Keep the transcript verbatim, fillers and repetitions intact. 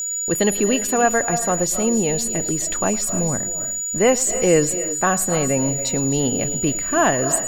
Within a few weeks, however, I saw the same use at least twice more. This is fascinating to me because